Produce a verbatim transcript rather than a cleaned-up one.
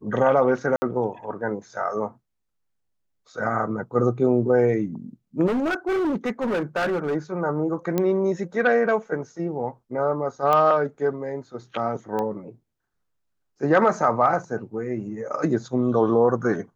rara vez era algo organizado. O sea, me acuerdo que un güey, no me acuerdo ni qué comentario le hizo un amigo que ni, ni siquiera era ofensivo. Nada más, ay, qué menso estás, Ronnie. Se llama Sabás el güey, y ay, es un dolor de,